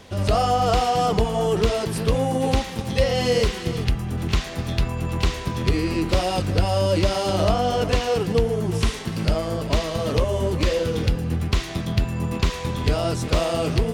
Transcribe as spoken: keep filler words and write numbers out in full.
Заможет стук в дверь, и когда я обернусь на пороге, я скажу: